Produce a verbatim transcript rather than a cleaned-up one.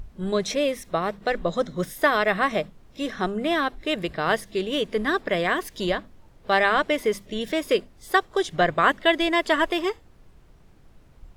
मुझे इस बात पर बहुत गुस्सा आ रहा है कि हमने आपके विकास के लिए इतना प्रयास किया, पर आप इस इस्तीफे से सब कुछ बर्बाद कर देना चाहते हैं।